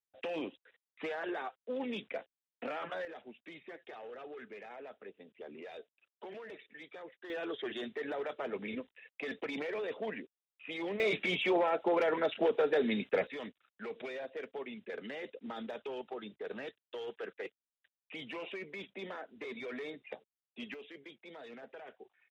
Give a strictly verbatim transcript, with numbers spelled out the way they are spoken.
todos, sea la única rama de la justicia que ahora volverá a la presencialidad. ¿Cómo le explica a usted a los oyentes, Laura Palomino, que el primero de julio, si un edificio va a cobrar unas cuotas de administración, lo puede hacer por internet, manda todo por internet, todo perfecto? Si yo soy víctima de violencia, si yo soy víctima de un atraco,